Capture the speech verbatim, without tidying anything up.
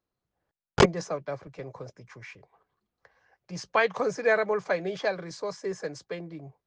in the South African Constitution. Despite considerable financial resources and spending